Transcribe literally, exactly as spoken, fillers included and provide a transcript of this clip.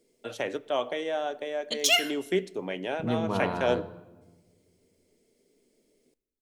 Nó sẽ giúp cho cái cái cái cái new feed của mình á nó sạch hơn.